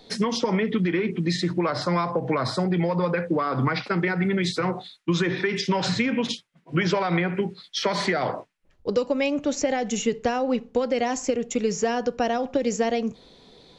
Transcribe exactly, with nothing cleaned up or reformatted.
não somente o direito de circulação à população de modo adequado, mas também a diminuição dos efeitos nocivos do isolamento social. O documento será digital e poderá ser utilizado para autorizar a